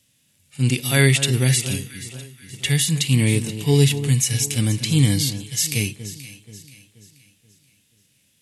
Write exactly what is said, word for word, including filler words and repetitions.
From the Irish to the rescue, the tercentenary of the Polish Princess Clementina's escape.